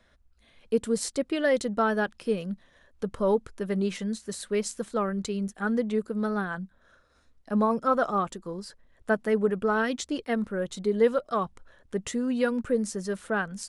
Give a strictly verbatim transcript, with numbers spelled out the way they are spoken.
It was stipulated by that king, the Pope, the Venetians, the Swiss, the Florentines, and the Duke of Milan, among other articles, that they would oblige the emperor to deliver up the two young princes of France